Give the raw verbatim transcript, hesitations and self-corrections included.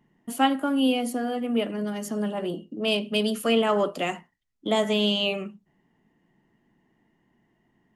Falcon y el Soldado del Invierno, no, esa no la vi. Me, me vi fue la otra, la de